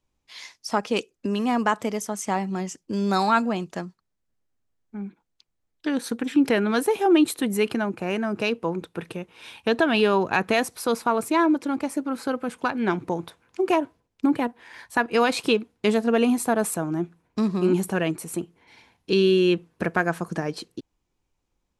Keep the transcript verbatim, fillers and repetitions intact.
Só que minha bateria social, irmãs, não aguenta. Hum. Eu super te entendo, mas é realmente tu dizer que não quer e não quer e ponto, porque eu também, eu, até as pessoas falam assim, ah, mas tu não quer ser professora particular? Não, ponto. Não quero, não quero. Sabe, eu acho que eu já trabalhei em restauração, né? Em Uhum. restaurantes, assim, e pra pagar a faculdade.